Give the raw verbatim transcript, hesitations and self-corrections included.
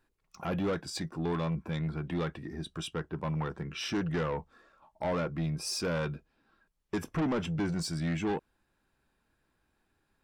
I do like to seek the Lord on things. I do like to get his perspective on where things should go. All that being said, it's pretty much business as usual.